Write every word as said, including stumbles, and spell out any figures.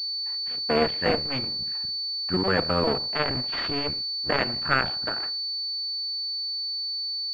specific, durable, and cheap than pasta.